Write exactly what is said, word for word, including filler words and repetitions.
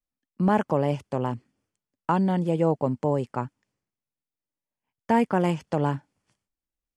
Marko Lehtola, Annan ja Joukon poika. Taika Lehtola,